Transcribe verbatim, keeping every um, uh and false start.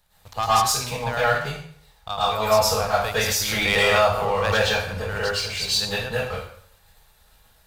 toxic chemotherapy. Uh, we also have phase three data for V E G F inhibitors, which is sunitinib, but